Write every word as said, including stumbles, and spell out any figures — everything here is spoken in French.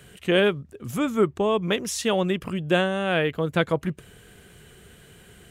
que, veut, veut pas, même si on est prudent et qu'on est encore plus